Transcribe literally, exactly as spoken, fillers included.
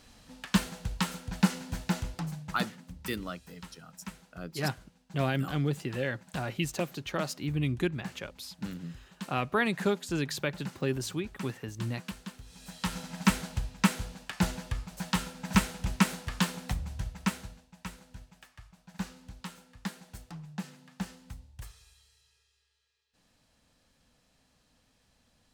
I didn't like David Johnson. Uh, just, yeah, no, I'm no. I'm with you there. Uh, he's tough to trust even in good matchups. Mm-hmm. Uh, Brandon Cooks is expected to play this week with his neck.